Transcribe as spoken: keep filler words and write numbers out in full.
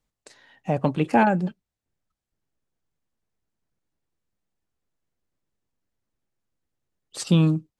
É complicado. Sim.